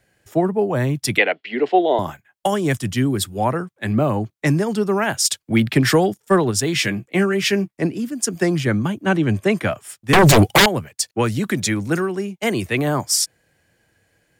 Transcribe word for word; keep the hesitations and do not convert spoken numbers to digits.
Affordable way to get a beautiful lawn. All you have to do is water and mow, and they'll do the rest. Weed control, fertilization, aeration, and even some things you might not even think of. They'll do all of it, while you can do literally anything else.